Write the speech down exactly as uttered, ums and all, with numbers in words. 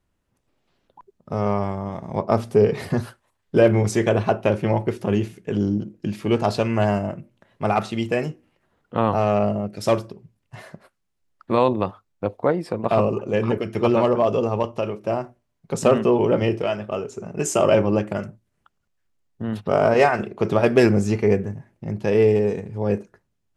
آه وقفت لعب موسيقى ده حتى في موقف طريف، ال- الفلوت عشان ما ما العبش بيه تاني. اه. آه كسرته. لا والله، طب كويس والله، اه والله، خطأ لان خطأ كنت كل خطأ. مره بقعد اقول هبطل وبتاع، كسرته امم. ورميته يعني خالص، لسه قريب والله كمان. امم. فيعني كنت بحب المزيكا جدا. انت ايه هوايتك؟